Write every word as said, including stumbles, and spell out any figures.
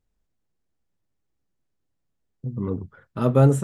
Anladım. Abi ben de